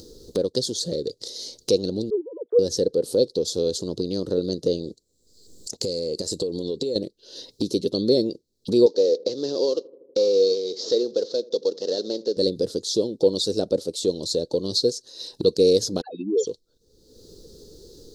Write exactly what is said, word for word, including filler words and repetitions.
Pero ¿qué sucede? Que en el mundo puede ser perfecto. Eso es una opinión realmente en, que casi todo el mundo tiene. Y que yo también digo que es mejor eh, ser imperfecto, porque realmente de la imperfección conoces la perfección. O sea, conoces lo que es valioso.